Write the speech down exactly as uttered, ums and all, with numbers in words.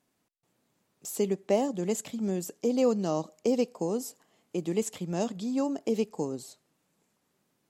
C'est le père de l'escrimeuse Éléonore Évécoz et de l'escrimeur Guillaume Évécoz.